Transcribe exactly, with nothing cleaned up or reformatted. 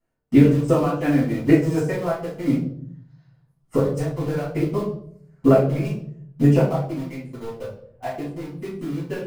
use so much energy. This is the same like a tree. For example, there are people like me which are fighting against the water. I can see fifty liters